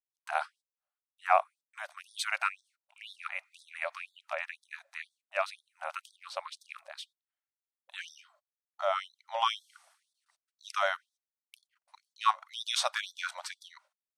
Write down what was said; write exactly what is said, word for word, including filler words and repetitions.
Ja nyt mä siis yritän liian etsiä jotain tai etenkin etsiä. Ja siinä näytäkin jo samassa tilanteessa. Joo. Öö, mulla on jotain. Ja jos sä telit, jos mä sekin